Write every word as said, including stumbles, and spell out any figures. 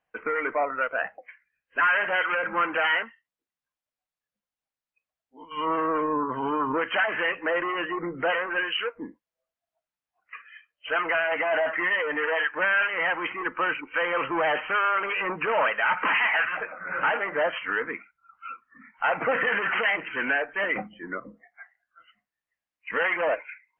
thoroughly followed our path. Now, ain't that read one time? Which I think maybe is even better than it's written. Some guy got up here and he read it, rarely have we seen a person fail who has thoroughly enjoyed our path. I think that's terrific. I put in a trench in that page, you know. It's very good.